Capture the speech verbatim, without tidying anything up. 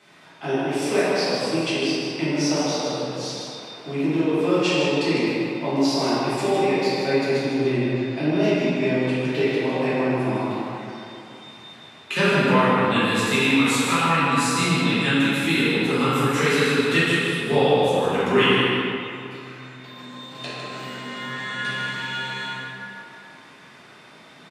and it reflects on features in the subsurface. We can do a virtual dig on the site before the excavators move in and maybe be able to predict what they might find. Kevin Barton and his team are scouring the seemingly empty field to hunt for traces of ditches, walls, or debris.